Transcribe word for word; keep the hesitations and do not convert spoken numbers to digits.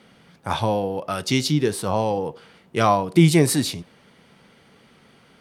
然后呃接机的时候要第一件事情